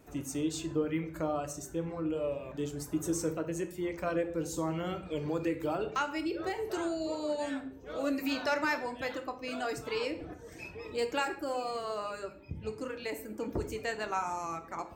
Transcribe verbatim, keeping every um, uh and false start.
justiție și dorim ca sistemul de justiție să trateze fiecare persoană în mod egal. Am venit pentru un viitor mai bun pentru copiii noștri. E clar că lucrurile sunt împuțite de la cap.